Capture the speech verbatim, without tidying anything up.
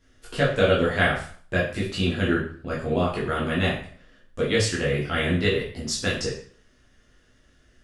I've kept that other half, that fifteen hundred, like a locket round my neck, but yesterday I undid it and spent it.